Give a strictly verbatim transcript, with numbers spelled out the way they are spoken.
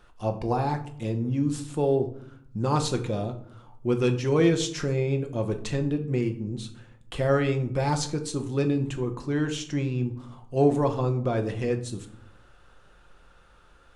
a black and youthful Nausicaa with a joyous train of attendant maidens carrying baskets of linen to a clear stream overhung by the heads of